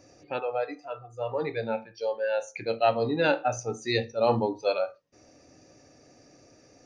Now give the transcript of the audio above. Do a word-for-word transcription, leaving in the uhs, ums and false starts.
فناوری تنها زمانی به نفع جامعه است که به قوانین اساسی احترام بگذارد.